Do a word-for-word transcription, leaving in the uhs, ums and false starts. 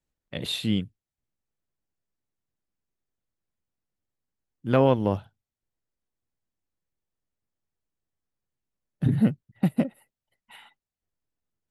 عشرين. لا والله.